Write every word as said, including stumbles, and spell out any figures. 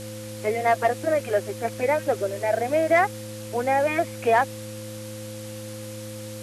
Hay una persona que los está esperando con una remera una vez que ha